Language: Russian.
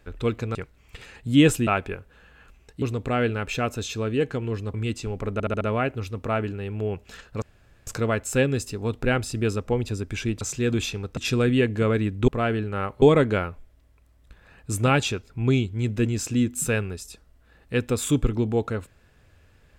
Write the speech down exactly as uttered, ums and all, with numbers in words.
только на если на этапе. Нужно правильно общаться с человеком, нужно уметь ему продавать, нужно правильно ему раскрывать ценности. Вот прям себе запомните, запишите. Следующим этапом человек говорит правильно, дорого, значит мы не донесли ценность. Это супер глубокая